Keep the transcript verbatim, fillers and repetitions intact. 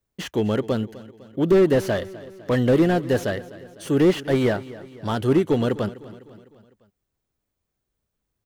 Komarpant, Uday Desai, Pandharinath Desai, Suresh Ayya, Madhuri Komarpant.